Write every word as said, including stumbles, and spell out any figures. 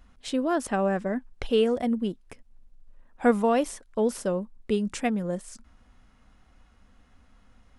She was, however, pale and weak, her voice also being tremulous.